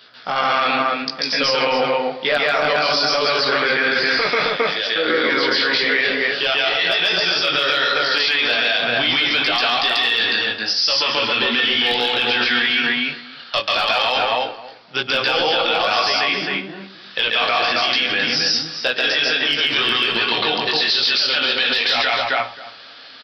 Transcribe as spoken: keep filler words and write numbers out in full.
Um, and, and so, so, yeah, yeah, yeah that was, that was really good. yeah, really good. Yeah, yeah. And this is another thing that we've adopted some of the medieval imagery about the devil, about Satan, and about his demons. That this isn't even really biblical. It's just kind of an extra